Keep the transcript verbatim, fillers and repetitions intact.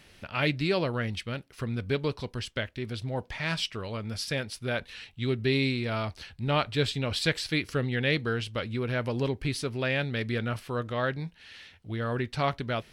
The ideal arrangement from the biblical perspective is more pastoral in the sense that you would be uh, not just, you know, six feet from your neighbors, but you would have a little piece of land, maybe enough for a garden. We already talked about